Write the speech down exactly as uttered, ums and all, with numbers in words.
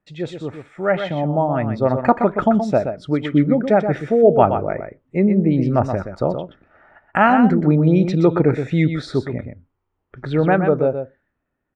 to just refresh our minds on a couple of concepts which we've looked at before, by the way, in these Masechtot, and we need to look at a few Psukim. Because remember, the